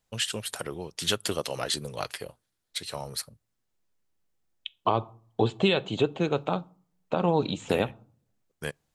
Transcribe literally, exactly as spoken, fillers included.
조금씩 조금씩 다르고 디저트가 더 맛있는 것 같아요. 제 경험상. 아, 오스트리아 디저트가 따, 따로 네. 있어요? 네.